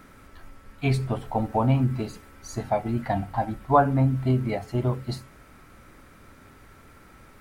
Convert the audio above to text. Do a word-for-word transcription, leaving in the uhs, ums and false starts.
Estos componentes se fabrican habitualmente de acero estructurado.